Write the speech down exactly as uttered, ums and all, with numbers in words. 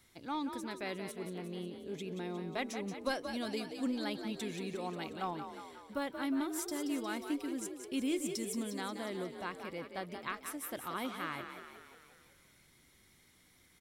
long because my parents wouldn't let me read my own bedroom. Well, you know, they wouldn't like me to read all night long. But I must tell you, I think it was it is dismal now that I look back at it, that the access that I had